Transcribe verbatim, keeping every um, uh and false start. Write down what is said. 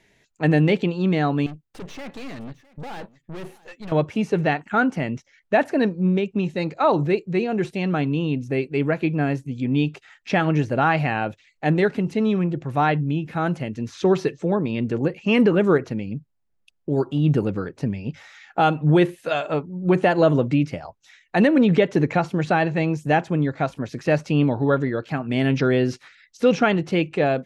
and then they can email me to check in, but with, you know, a piece of that content, that's going to make me think, oh, they, they understand my needs. They, they recognize the unique challenges that I have, and they're continuing to provide me content and source it for me and deli- hand deliver it to me, or e-deliver it to me um, with, uh, with that level of detail. And then when you get to the customer side of things, that's when your customer success team or whoever your account manager is still trying to take uh,